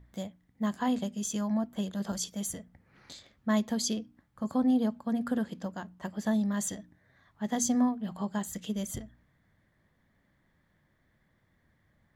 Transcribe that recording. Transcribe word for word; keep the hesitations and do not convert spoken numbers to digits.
って長い歴史を持っている都市です。毎年、ここに旅行に来る人がたくさんいます。私も旅行が好きです。